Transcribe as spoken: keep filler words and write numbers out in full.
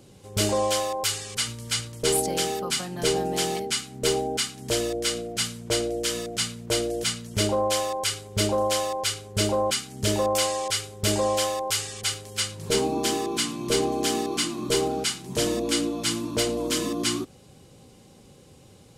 Stay for another minute.